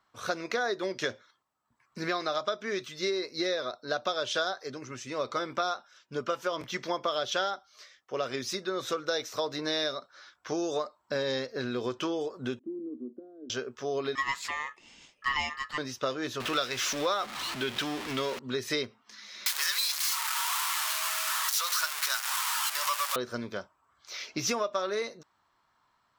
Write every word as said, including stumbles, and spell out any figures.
Hanouka, et donc, eh bien, on n'aura pas pu étudier hier la paracha, et donc je me suis dit, on va quand même pas ne pas faire un petit point paracha pour la réussite de nos soldats extraordinaires, pour eh, le retour de tous nos otages, pour les leçons disparus et surtout la réfoua de tous nos blessés. Les amis, Zot Hanouka, mais on va pas parler de Hanouka. Ici, on va parler